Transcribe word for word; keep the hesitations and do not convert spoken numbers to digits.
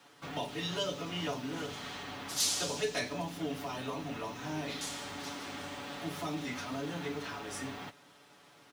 บอกให้เลิกก็ไม่ยอมเลิกแต่บอกให้แต่งก็มาฟูมไฟร้องผมร้องไห้กูฟังกี่ครั้งแล้วเรื่องนี้กูถามเลยสิ